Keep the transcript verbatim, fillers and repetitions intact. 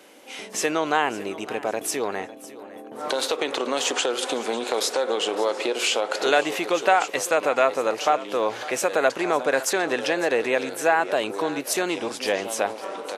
se non anni di preparazione. Ten stopień trudności przede wszystkim wynikał z tego, że była pierwsza... La difficoltà è stata data dal fatto che è stata la prima operazione del genere realizzata in condizioni d'urgenza.